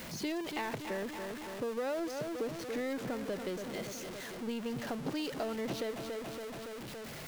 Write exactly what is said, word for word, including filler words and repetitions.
Soon after, Burroughs withdrew from the business, leaving complete ownership